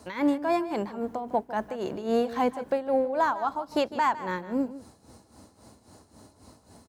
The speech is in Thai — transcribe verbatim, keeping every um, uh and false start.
นะอันนี้ก็ยังเห็นทำตัวปกติดีใครจะไปรู้ล่ะว่าเขาคิดแบบนั้น